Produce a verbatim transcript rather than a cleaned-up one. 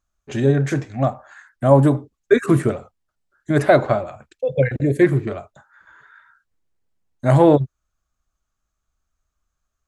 直接就制停了，然后就飞出去了，因为太快了，这个人就飞出去了。然后